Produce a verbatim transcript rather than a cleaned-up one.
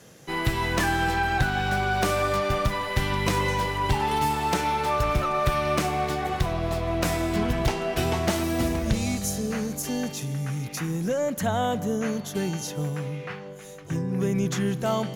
他的追求，因为你知道